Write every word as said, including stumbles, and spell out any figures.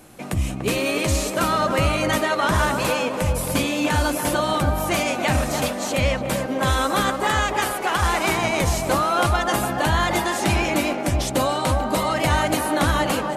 И чтобы над вами сияло солнце ярче, чем на Мадагаскаре, чтобы достали, дожили, чтоб горя не знали,